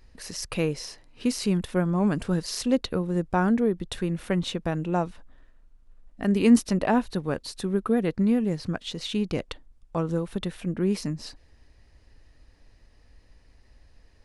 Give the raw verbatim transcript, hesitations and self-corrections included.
Max's case, he seemed for a moment to have slid over the boundary between friendship and love, and the instant afterwards to regret it nearly as much as she did, although for different reasons.